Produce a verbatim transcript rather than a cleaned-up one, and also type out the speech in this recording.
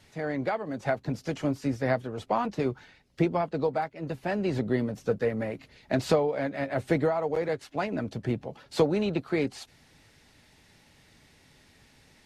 Authoritarian governments have constituencies they have to respond to. People have to go back and defend these agreements that they make, and so and, and figure out a way to explain them to people. So we need to create